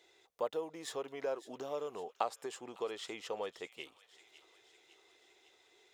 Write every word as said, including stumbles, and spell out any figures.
পাটৌডি শর্মিলার উদাহরণও আসতে শুরু করে সেই সময় থেকেই।